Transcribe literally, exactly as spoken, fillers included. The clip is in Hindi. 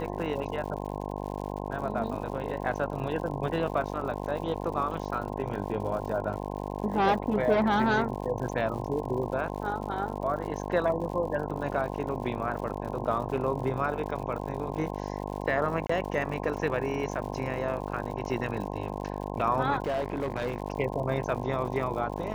एक तो ये है कि ऐसा मैं हुँ, बताता हूँ, हुँ। देखो ये ऐसा तो मुझे तो मुझे जो पर्सनल लगता है कि एक तो गाँव में शांति मिलती है बहुत ज़्यादा, ठीक है? हाँ, ठीक है। हाँ, दिल्ली हाँ। जैसे शहरों से दूर है। हाँ, हाँ। और इसके अलावा देखो जैसे तुमने कहा कि लोग बीमार पड़ते हैं, तो गाँव के लोग बीमार भी कम पड़ते हैं क्योंकि शहरों में क्या है केमिकल से भरी सब्जियाँ या खाने की चीज़ें मिलती हैं। गाँव में हाँ। क्या है कि लोग भाई खेतों में ही सब्जियाँ-वब्जियाँ उगाते हैं